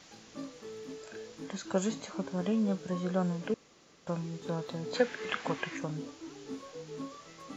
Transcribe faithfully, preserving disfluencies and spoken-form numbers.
Расскажи стихотворение про зеленую тучу, которую называют цепь или кот ученый.